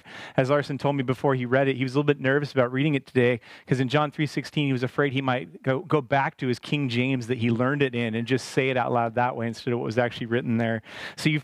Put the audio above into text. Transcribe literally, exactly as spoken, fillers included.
As Larson told me before he read it, he was a little bit nervous about reading it today because in John three sixteen, he was afraid he might go, go back to his King James that he learned it in and just say it out loud that way instead of what was actually written there. So you've